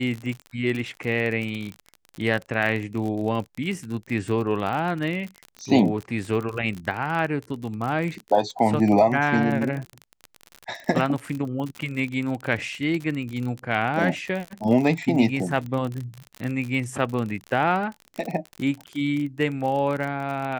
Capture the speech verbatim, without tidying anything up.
de que eles querem ir atrás do One Piece, do tesouro lá, né? Sim. O tesouro lendário e tudo mais. Tá escondido que, lá no cara, fim do mundo. Lá no fim do mundo que ninguém nunca chega, ninguém nunca acha. É. O mundo é infinito. Ninguém sabe onde, ninguém sabe onde tá. E que demora